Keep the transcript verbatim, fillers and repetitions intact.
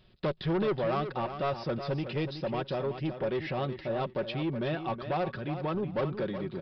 તથ્યોને વળાંક આપતા સનસનીખેજ સમાચારોથી પરેશાન થયા પછી મેં અખબાર ખરીદવાનું બંધ કરી દીધું.